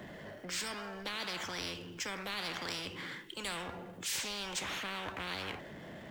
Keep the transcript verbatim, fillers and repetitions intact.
dramatically, dramatically, you know, change how I